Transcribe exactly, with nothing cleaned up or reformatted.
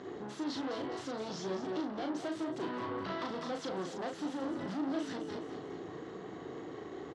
Ces jouets sont l'hygiène et même sa santé. Avec l'assurance Maxizone, vous ne le serez plus.